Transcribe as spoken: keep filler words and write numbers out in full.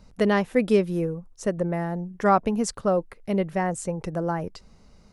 "Then I forgive you," said the man, dropping his cloak and advancing to the light.